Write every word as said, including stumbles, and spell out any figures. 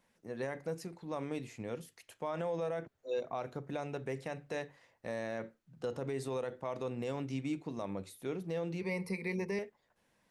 React Native kullanmayı düşünüyoruz. Kütüphane olarak e, arka planda backend'de e, database olarak pardon NeonDB'yi kullanmak istiyoruz. NeonDB entegreli de